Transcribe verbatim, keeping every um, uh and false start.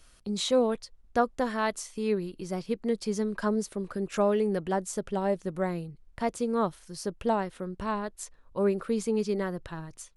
In short, Doctor Hart's theory is that hypnotism comes from controlling the blood supply of the brain, cutting off the supply from parts or increasing it in other parts.